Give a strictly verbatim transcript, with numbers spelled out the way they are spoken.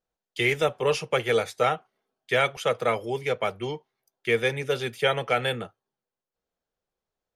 και είδα πρόσωπα γελαστά και άκουσα τραγούδια παντού και δεν είδα ζητιάνο κανένα.